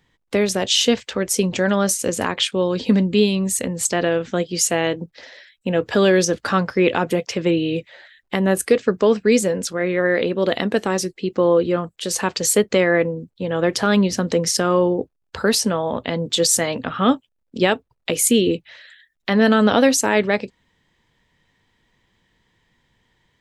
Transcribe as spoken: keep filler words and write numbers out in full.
there's that shift towards seeing journalists as actual human beings instead of, like you said, you know, pillars of concrete objectivity. And that's good for both reasons, where you're able to empathize with people. You don't just have to sit there and, you know, they're telling you something so personal and just saying, uh-huh, yep, I see. And then on the other side, recognize